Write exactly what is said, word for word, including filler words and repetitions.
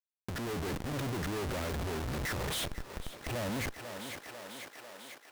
Drill bit into the drill guide hold choice. Plunge, plunge, plunge, plunge.